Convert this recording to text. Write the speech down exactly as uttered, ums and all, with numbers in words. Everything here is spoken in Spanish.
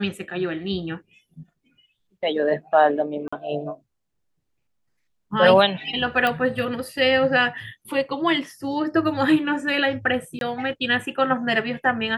también se cayó el niño. Se cayó de espalda, me imagino. Pero Ay, bueno, cielo, pero pues yo no sé, o sea, fue como el susto, como, ay, no sé, la impresión me tiene así con los nervios también